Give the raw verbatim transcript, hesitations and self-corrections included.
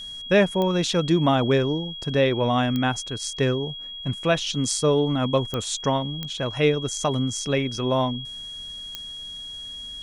Therefore they shall do my will, today while I am master still, and flesh and soul, now both are strong, shall hail the sullen slaves along.